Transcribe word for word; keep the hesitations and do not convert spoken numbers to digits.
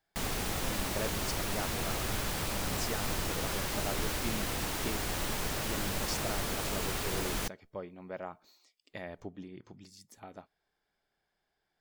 telefono scambiato da anziano che doveva aver parlato del film, che viene incastrato la sua colpevolezza, che poi non verrà eh, pubblic- pubblicizzata.